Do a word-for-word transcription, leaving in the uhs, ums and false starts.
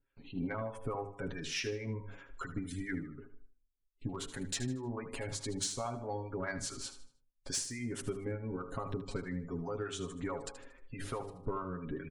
He now felt that his shame could be viewed. He was continually casting sidelong glances to see if the men were contemplating the letters of guilt he felt burned in